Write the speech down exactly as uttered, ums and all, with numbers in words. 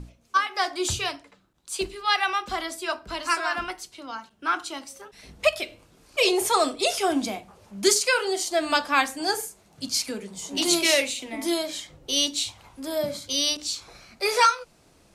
Arda düşün. Tipi var ama parası yok. Parası tamam. var ama tipi var. Ne yapacaksın? Peki bir insanın ilk önce dış görünüşüne mi bakarsınız? İç görünüşüne. İç görünüşüne. Dış. İç. Dış. İç. İnsan